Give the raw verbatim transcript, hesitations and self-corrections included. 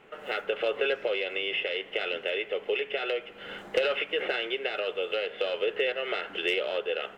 حد فاصل پایانی شهید کلانتری تا پل کلاک، ترافیک سنگین در آزادراه صاحب تهران محدوده عادران.